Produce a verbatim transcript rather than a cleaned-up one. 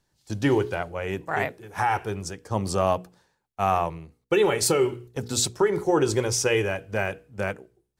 to do it that way. It, right. it, it happens. It comes up. Um, but anyway, so if the Supreme Court is going to say that that that